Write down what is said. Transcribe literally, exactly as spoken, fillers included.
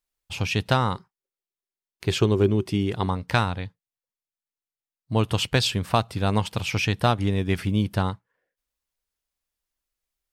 società che sono venuti a mancare. Molto spesso, infatti, la nostra società viene definita